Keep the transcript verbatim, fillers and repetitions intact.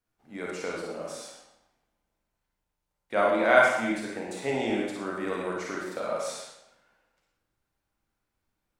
you have chosen us. God, we ask you to continue to reveal your truth to us.